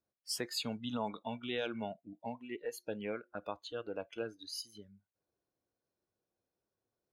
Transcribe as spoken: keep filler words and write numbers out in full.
Section bilingue anglais-allemand ou anglais-espagnol à partir de la classe de sixième.